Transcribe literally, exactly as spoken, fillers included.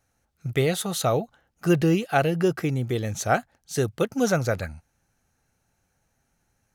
बे ससआव गोदै आरो गोखैनि बेलेन्सआ जोबोद मोजां जादों।